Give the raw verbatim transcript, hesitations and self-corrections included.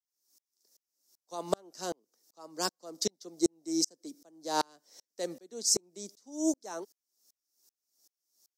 ความมั่งคั่งความรักความชื่นชมยินดีสติปัญญาเต็มไปด้วยสิ่งดีทุกอย่าง